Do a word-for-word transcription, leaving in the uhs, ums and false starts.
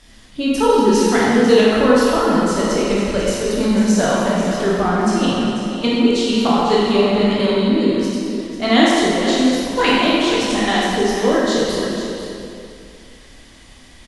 He told his friend that a correspondence had taken place between himself and Mister Bonteen, in which he thought that he had been ill-used, and as to which he was quite anxious to ask his lordship's